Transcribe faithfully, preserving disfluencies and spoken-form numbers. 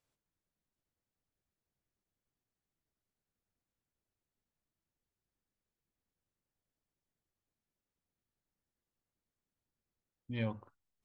Yok.